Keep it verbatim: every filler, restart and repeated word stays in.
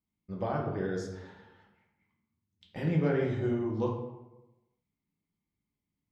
in the Bible here is anybody who looked